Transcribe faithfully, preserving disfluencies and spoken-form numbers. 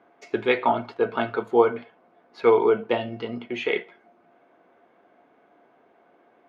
the Bic onto the plank of wood so it would bend into shape.